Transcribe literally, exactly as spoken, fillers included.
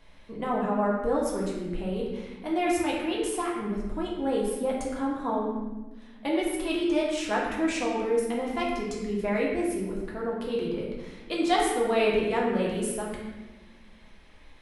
know how our bills were to be paid, and there's my green satin with point lace yet to come home." And Miss Katydid shrugged her shoulders and affected to be very busy with Colonel Katydid, in just the way that young ladies suck